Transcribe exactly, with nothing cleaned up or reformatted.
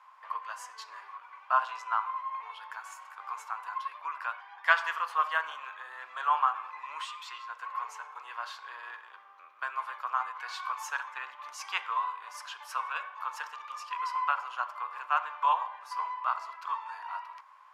Jako klasyczny, bardziej znam może Konstanty Andrzej Kulka. Każdy wrocławianin, meloman musi przyjść na ten koncert, ponieważ będą wykonane też koncerty Lipińskiego skrzypcowe. Koncerty Lipińskiego są bardzo rzadko ogrywane, bo są bardzo trudne, a